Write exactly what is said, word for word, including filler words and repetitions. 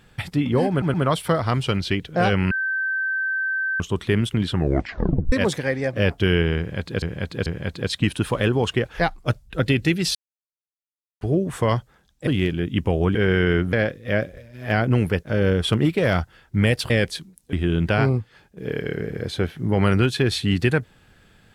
Det, jo, men, men, men også før ham sådan set. Ja. Øhm, Stod Clemmensen ligesom over. Det er måske rigtigt, ja. At, øh, at, at, at, at, at, at skiftet for alvor sker. Ja. Og, og det er det, vi brug for reelle i borgerlig. Øh, er, er, er nogle, øh, som ikke er materialigheden, der mm. øh, altså, hvor man er nødt til at sige, det der